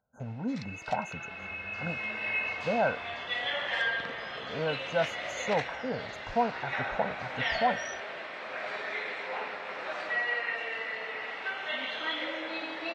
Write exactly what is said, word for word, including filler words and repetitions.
and read these passages. I mean, they are, they are just so clear. It's point after point after point.